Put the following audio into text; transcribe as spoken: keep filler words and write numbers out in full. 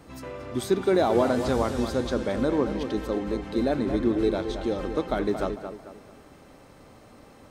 दुसरीकडे आव्हाडांच्या वाढदिवसाच्या बॅनरवर निष्ठेचा उल्लेख केल्याने वेगवेगळे राजकीय अर्थ काढले जातात।